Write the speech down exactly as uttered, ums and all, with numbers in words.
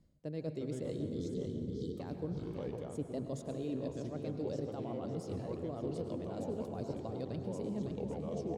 negatiivisia ilmiöitä ikään kuin. Sitten, koska ne ilmiöt myös rakentuu eri tavalla, niin siinä laadulliset ominaisuudet vaikuttaa jotenkin siihen.